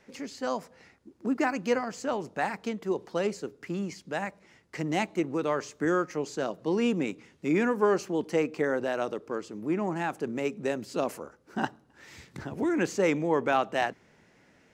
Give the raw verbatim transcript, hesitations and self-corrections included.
Get yourself, we've got to get ourselves back into a place of peace, back connected with our spiritual self. Believe me, the universe will take care of that other person. We don't have to make them suffer. We're going to say more about that.